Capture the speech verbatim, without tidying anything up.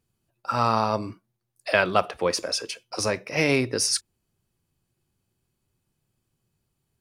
Um, and I left a voice message. I was like, "Hey, this is"